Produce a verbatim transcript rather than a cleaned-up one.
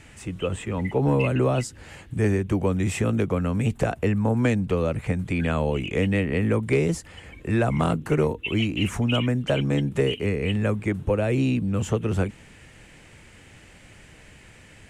situación. ¿Cómo evaluás desde tu condición de economista el momento de Argentina hoy, en, el, en lo que es la macro y, y fundamentalmente eh, en lo que por ahí nosotros aquí